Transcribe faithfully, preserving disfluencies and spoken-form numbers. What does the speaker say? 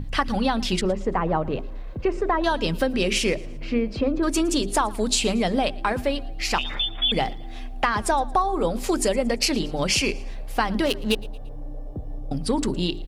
他同样提出了四大要点，这四大要点分别是使全球经济造福全人类，而非少数人；打造包容、负责任的治理模式；反对种族主义；